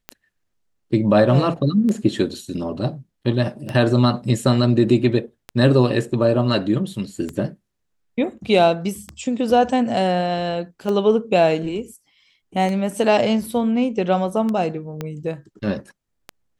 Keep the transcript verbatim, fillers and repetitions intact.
Peki bayramlar Evet. falan nasıl geçiyordu sizin orada? Öyle her zaman insanların dediği gibi nerede o eski bayramlar diyor musunuz siz de? Yok ya, biz çünkü zaten eee, kalabalık bir aileyiz. Yani mesela en son neydi? Ramazan bayramı mıydı? Evet.